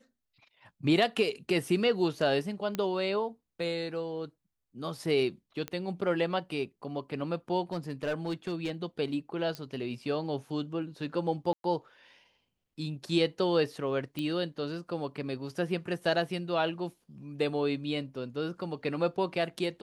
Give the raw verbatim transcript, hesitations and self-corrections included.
Mira que, que sí me gusta, de vez en cuando veo, pero no sé, yo tengo un problema que como que no me puedo concentrar mucho viendo películas o televisión o fútbol, soy como un poco inquieto o extrovertido, entonces como que me gusta siempre estar haciendo algo f- de movimiento, entonces como que no me puedo quedar quieto